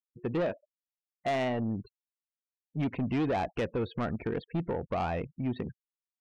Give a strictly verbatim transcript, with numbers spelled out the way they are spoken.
the diff. And you can do that, get those smart and curious people by using